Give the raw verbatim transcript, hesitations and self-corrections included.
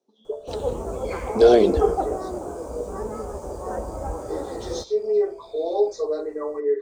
Nine. Just give me a call to let me know when you're